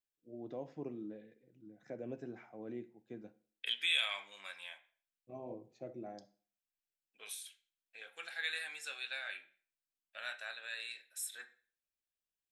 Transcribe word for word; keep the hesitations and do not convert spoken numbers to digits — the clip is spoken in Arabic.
وتوفر ال- الخدمات اللي حواليك وكده. البيئة عموما يعني. اه بشكل عام. بص، هي كل حاجة ليها ميزة ولها عيوب، فأنا تعالى بقى إيه أسرد